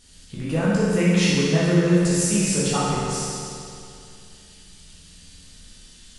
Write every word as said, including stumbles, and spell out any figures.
He began to think she would never live to see such happiness.